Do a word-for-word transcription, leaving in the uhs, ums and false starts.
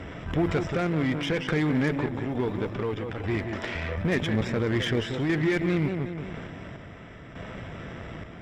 puta stanu i čekaju nekog drugog da prođe prvi. Nećemo sada više o sujevjernim